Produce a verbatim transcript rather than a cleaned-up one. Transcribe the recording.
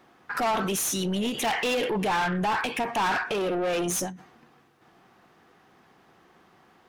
Accordi simili tra Air Uganda e Qatar Airways.